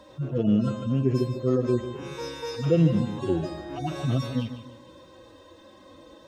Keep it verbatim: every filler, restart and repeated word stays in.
ಮುಂದೆ ಹಿಡಿದುಕೊಳ್ಳಬೇಕು. ಅದನ್ನು ಬಿಟ್ಟು ಆತ್ಮಹತ್ಯೆ